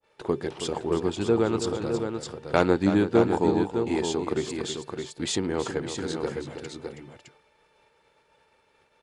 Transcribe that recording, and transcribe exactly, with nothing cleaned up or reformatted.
თქვენ მსახურებაზე და განაცხადა განადიდებდა მხოლოდ იესო ქრისტეს, ვისი მეოხებით გამარჯვება.